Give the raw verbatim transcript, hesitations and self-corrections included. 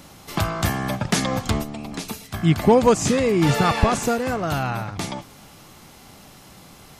E com vocês na passarela,